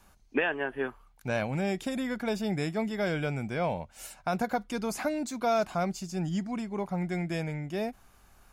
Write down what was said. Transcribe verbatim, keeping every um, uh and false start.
네, 안녕하세요. 네, 오늘 K리그 클래식 네 경기가 열렸는데요. 안타깝게도 상주가 다음 시즌 이 부 리그로 강등되는 게